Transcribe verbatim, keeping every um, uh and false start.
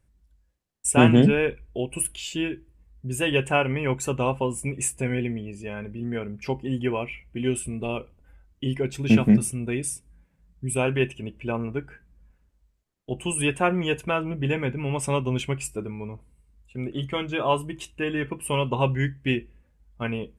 Hı hı. Sence otuz kişi bize yeter mi yoksa daha fazlasını istemeli miyiz yani bilmiyorum. Çok ilgi var. Biliyorsun daha ilk Hı açılış hı. haftasındayız. Güzel bir etkinlik planladık. otuz yeter mi yetmez mi bilemedim ama sana danışmak istedim bunu. Şimdi ilk önce az bir kitleyle yapıp sonra daha büyük bir hani